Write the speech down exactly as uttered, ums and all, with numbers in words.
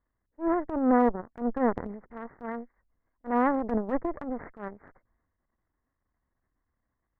He has been noble and good in his past life, and I have been wicked and disgraced.